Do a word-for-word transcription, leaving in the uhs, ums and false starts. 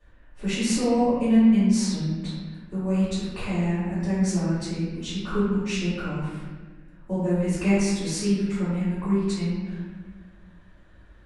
For she saw in an instant the weight of care and anxiety which he could not shake off, although his guest received from him a greeting.